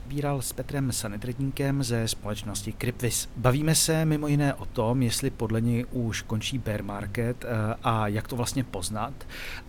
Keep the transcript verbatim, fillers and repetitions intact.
Bíral s Petrem Sanitredníkem ze společnosti Crypvis. Bavíme se mimo jiné o tom, jestli podle něj už končí bear market a jak to vlastně poznat.